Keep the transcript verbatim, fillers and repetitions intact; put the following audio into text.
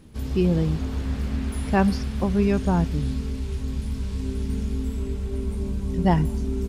Healing comes over your body. That